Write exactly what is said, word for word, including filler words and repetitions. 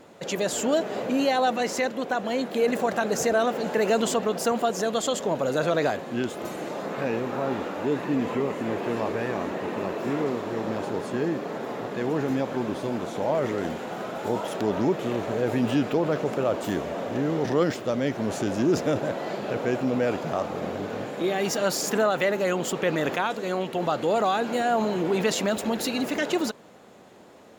A iniciativa é sua e ela vai ser do tamanho que ele fortalecer ela, entregando sua produção, fazendo as suas compras, né, senhor Olegário? Isso. É, eu vai, desde que iniciou aqui no Tela Velha a cooperativa, eu me associei. Até hoje a minha produção de soja e outros produtos é vendido toda na cooperativa. E o rancho também, como vocês dizem, é feito no mercado. E aí a Estrela Velha ganhou um supermercado, ganhou um tombador, olha, um, investimentos muito significativos.